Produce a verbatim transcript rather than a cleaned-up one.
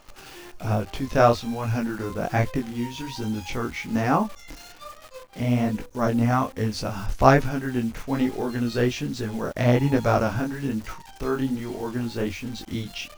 Uh, two thousand one hundred are the active users in the church now. And right now it's uh, five hundred twenty organizations, and we're adding about one hundred thirty new organizations each